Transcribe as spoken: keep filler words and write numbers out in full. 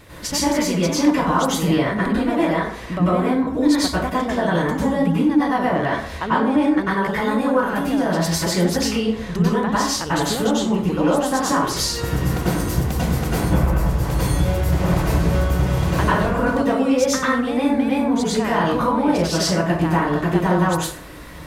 Sap que si viatgem cap a Àustria, en primavera, veurem un espectacle de la natura digne de veure, al moment en el que la neu es retira de les estacions d'esquí, donant pas a les flors multicolors dels Alps. El recorregut d'avui és eminentment musical, com ho és la seva capital, la capital d'Àustria.